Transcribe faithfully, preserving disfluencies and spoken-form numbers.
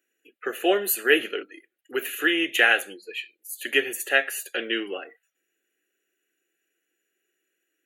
performs regularly with free jazz musicians to give his text a new life.